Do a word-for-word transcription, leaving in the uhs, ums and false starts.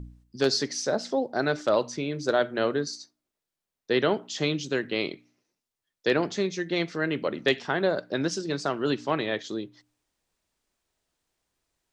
the successful N F L teams that I've noticed, they don't change their game. They don't change their game for anybody. They kind of, and this is going to sound really funny, actually.